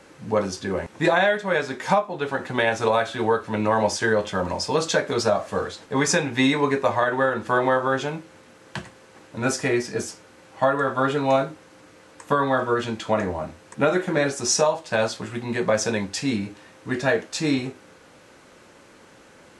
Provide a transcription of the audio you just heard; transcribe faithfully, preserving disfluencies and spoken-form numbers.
what it's doing. The iRTOY has a couple different commands that will actually work from a normal serial terminal, so let's check those out first. If we send V, we'll get the hardware and firmware version. In this case, it's hardware version one, firmware version twenty-one. Another command is the self-test, which we can get by sending T. If we type T,